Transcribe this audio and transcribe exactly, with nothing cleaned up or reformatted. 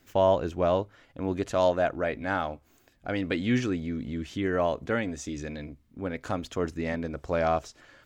fall as well, and we'll get to all that right now. I mean, but usually you you hear all during the season and when it comes towards the end in the playoffs,